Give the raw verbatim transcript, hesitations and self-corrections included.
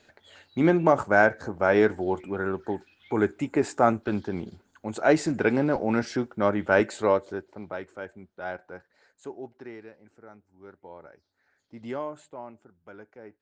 Niemand mag werk geweier word oor hulle pol politieke standpunte nie. Ons eis 'n dringende ondersoek na die wijkraadslid van Wijk vyf en dertig se optrede en verantwoordbaarheid. Die D A staan vir billikheid